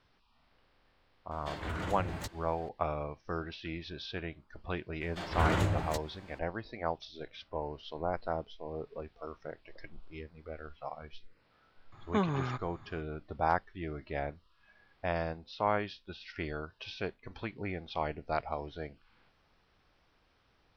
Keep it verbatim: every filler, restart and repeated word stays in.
Um, one row of vertices is sitting completely inside of the housing, and everything else is exposed, so that's absolutely perfect. It couldn't be any better size. So we can just go to the back view again and size the sphere to sit completely inside of that housing.